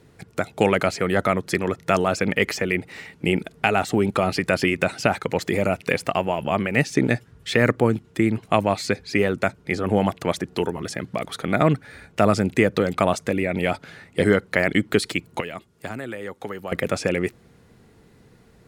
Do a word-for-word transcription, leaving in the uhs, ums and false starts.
että kollegasi on jakanut sinulle tällaisen Excelin, niin älä suinkaan sitä siitä sähköpostiherätteestä avaa, vaan mene sinne SharePointiin, avaa se sieltä, niin se on huomattavasti turvallisempaa, koska nämä on tällaisen tietojen kalastelijan ja, ja hyökkäjän ykköskikkoja, ja hänelle ei ole kovin vaikeaa selvittää